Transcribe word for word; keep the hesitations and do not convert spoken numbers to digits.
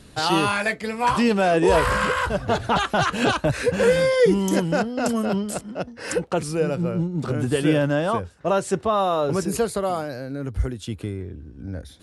اه لك الماء ديما هذيك بقات نتغدد عليا انايا راه سي با. وما تنساش راه نربحوا لي تيكي للناس.